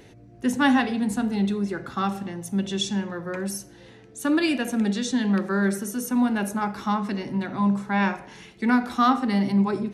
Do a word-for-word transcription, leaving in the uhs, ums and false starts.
This might have even something to do with your confidence. Magician in reverse. Somebody that's a magician in reverse, this is someone that's not confident in their own craft. You're not confident in what you